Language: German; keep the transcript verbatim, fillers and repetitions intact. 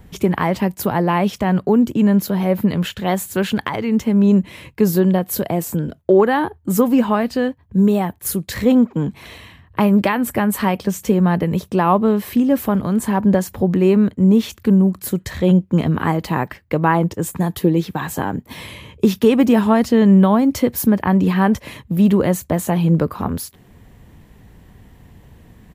den Alltag zu erleichtern und ihnen zu helfen, im Stress zwischen all den Terminen gesünder zu essen. Oder, so wie heute, mehr zu trinken. Ein ganz, ganz heikles Thema, denn ich glaube, viele von uns haben das Problem, nicht genug zu trinken im Alltag. Gemeint ist natürlich Wasser. Ich gebe dir heute neun Tipps mit an die Hand, wie du es besser hinbekommst.